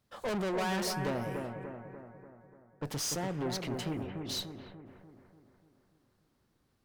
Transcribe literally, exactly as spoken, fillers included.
On the last day, but the sad news continues.